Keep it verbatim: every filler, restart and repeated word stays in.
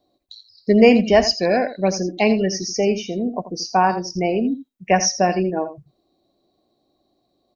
The name Jasper was an Anglicization of his father's name, Gasparino.